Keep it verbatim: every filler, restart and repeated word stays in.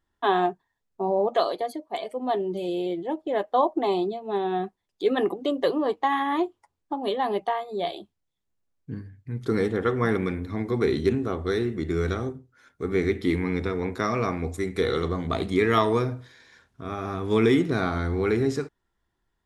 À, hỗ trợ cho sức khỏe của mình thì rất chi là tốt nè, nhưng mà chỉ mình cũng tin tưởng người ta ấy, không nghĩ là người ta như vậy. Ừ. Tôi nghĩ là rất may là mình không có bị dính vào cái bị lừa đó, bởi vì cái chuyện mà người ta quảng cáo là một viên kẹo là bằng bảy dĩa rau á, à, vô lý là vô lý hết sức.